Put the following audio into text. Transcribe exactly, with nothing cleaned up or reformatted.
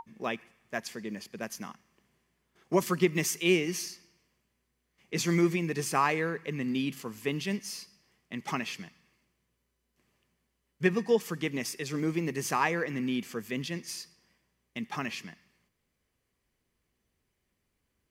like that's forgiveness, but that's not. What forgiveness is, is removing the desire and the need for vengeance and punishment. Biblical forgiveness is removing the desire and the need for vengeance and punishment.